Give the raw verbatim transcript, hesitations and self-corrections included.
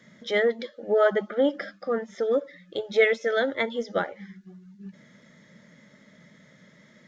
Judge were the Greek consul in Jerusalem and his wife.